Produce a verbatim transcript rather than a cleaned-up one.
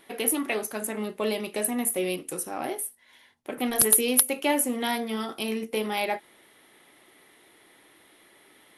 que siempre buscan ser muy polémicas en este evento, ¿sabes? Porque no sé si viste que hace un año el tema era